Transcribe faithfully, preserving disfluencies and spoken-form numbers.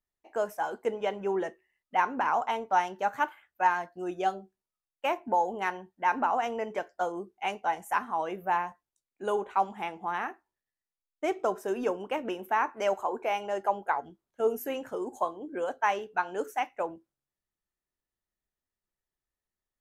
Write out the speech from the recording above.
cơ sở kinh doanh du lịch, đảm bảo an toàn cho khách và người dân, các bộ ngành đảm bảo an ninh trật tự, an toàn xã hội và lưu thông hàng hóa. Tiếp tục sử dụng các biện pháp đeo khẩu trang nơi công cộng, thường xuyên khử khuẩn, rửa tay bằng nước sát trùng.